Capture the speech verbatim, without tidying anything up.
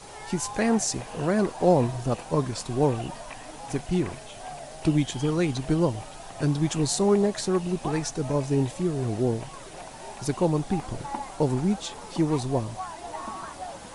His fancy ran on that august world, the peerage, to which the lady belonged, and which was so inexorably placed above the inferior world, the common people, of which he was one.